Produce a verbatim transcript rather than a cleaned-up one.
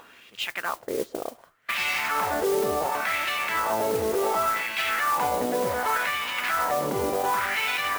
Check it out for yourself.